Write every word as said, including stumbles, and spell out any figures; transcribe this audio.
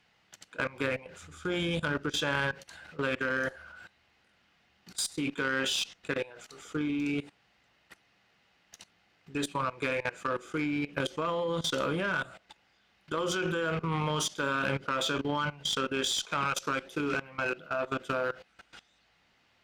I'm getting it for free, one hundred percent. Later, stickers, getting it for free. This one I'm getting it for free as well. So yeah, those are the most uh, impressive ones. So this Counter-Strike two animated avatar